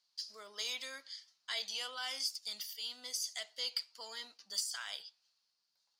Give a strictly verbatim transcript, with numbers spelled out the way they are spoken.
were later idealized in famous epic poem "The Sigh".